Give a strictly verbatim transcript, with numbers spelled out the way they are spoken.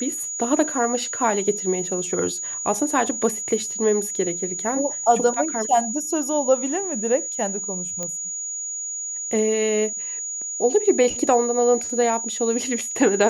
biz daha da karmaşık hale getirmeye çalışıyoruz. Aslında sadece basitleştirmemiz gerekirken Bu çok daha adamın karmaşık. kendi sözü olabilir mi? Direkt kendi konuşması. Ee, olabilir, belki de ondan alıntı da yapmış olabilir istemeden.